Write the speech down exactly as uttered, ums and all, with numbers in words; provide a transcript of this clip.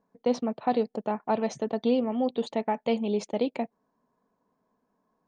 Et esmalt harjutada, arvestada kliimamuutustega, tehniliste riketega